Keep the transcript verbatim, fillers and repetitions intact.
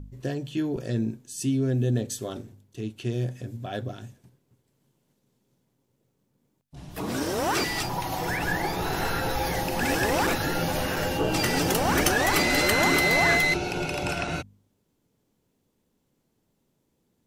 Thank you and see you in the next one. Take care and bye bye.